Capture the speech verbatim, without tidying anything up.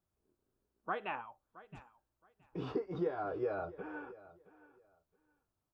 right now, right now, right now. yeah, yeah, yeah, yeah, yeah.